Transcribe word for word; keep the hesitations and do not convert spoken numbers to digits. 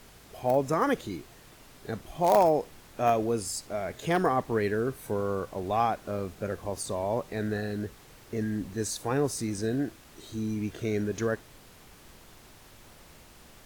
Paul Donahue. And Paul uh, was a camera operator for a lot of Better Call Saul, and then in this final season, he became the director